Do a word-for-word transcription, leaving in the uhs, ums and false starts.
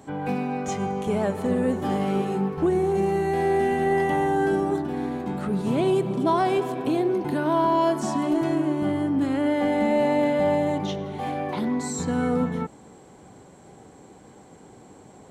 Together they will create life in God's image, and so